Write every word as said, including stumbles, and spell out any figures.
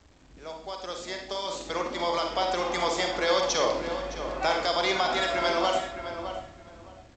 Los cuatrocientos, pero último Black Panther, último siempre ocho. Tarka Parima tiene primer lugar.